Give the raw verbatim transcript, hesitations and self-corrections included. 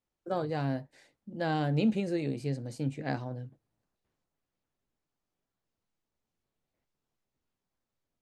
知道一下，那您平时有一些什么兴趣爱好呢？